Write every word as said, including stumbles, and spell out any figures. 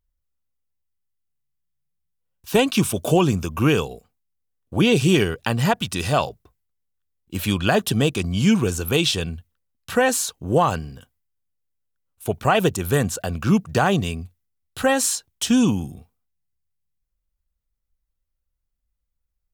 Thank you for calling the grill. We're here and happy to help. If you'd like to make a new reservation, press one. For private events and group dining, press two.